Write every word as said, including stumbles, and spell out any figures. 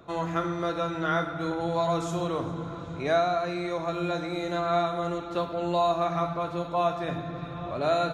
محمدًا عبده ورسوله يا أيها الذين آمنوا اتقوا الله حق تقاته ولا